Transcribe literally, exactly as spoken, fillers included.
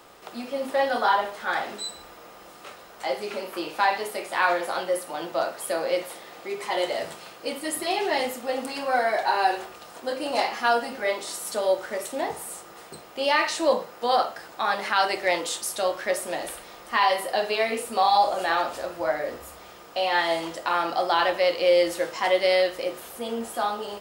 You can spend a lot of time, as you can see, five to six hours on this one book, so it's repetitive. It's the same as when we were um, looking at How the Grinch Stole Christmas. The actual book on How the Grinch Stole Christmas has a very small amount of words, and um, a lot of it is repetitive, it's sing-songy.